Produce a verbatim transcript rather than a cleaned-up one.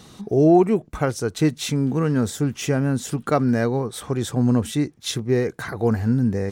오육팔사 제 친구는요 술 취하면 술값 내고 소리 소문 없이 집에 가곤 했는데